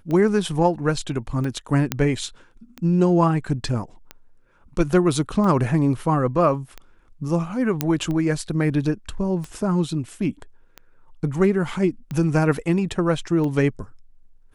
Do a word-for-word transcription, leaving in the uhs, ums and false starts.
Where this vault rested upon its granite base, no eye could tell. But there was a cloud hanging far above, the height of which we estimated at twelve thousand feet, a greater height than that of any terrestrial vapor.